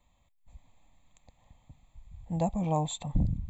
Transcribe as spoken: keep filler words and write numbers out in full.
да пожалуйста